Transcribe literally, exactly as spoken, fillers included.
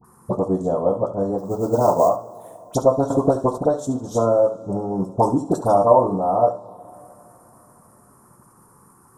powiedziałem, jakby wygrała. Trzeba też tutaj podkreślić, że polityka rolna